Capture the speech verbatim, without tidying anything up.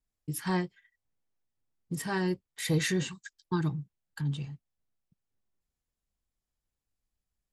你猜，你猜谁是凶手那种感觉？